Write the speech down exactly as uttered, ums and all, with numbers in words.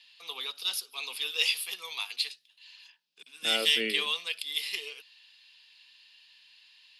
Cuando voy otras, cuando fui al D F, no manches. Dije, ah, sí. ¿Qué onda aquí?